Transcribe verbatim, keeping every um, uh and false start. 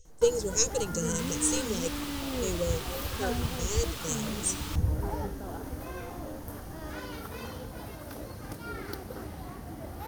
things were happening to him that seemed like they were quote, bad things.